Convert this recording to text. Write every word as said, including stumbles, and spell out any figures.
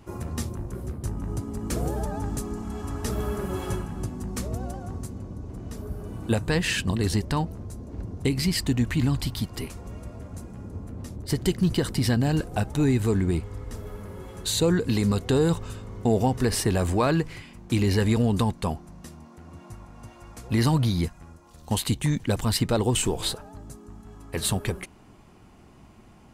La pêche dans les étangs existe depuis l'Antiquité. Cette technique artisanale a peu évolué. Seuls les moteurs ont remplacé la voile et les avirons d'antan. Les anguilles constituent la principale ressource. Elles sont capturées